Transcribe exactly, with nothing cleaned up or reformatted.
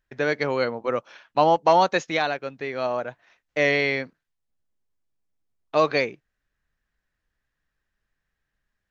te ve que juguemos, pero vamos, vamos a testearla contigo ahora. Eh, ok,